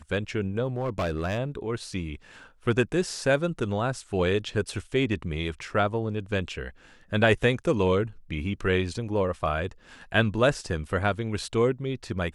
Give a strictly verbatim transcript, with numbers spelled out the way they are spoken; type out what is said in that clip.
venture no more by land or sea, for that this seventh and last voyage had surfeited me of travel and adventure, and I thank the Lord, be he praised and glorified, and blessed him for having restored me to my